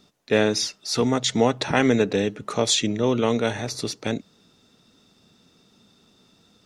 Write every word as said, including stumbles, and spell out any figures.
There's so much more time in the day because she no longer has to spend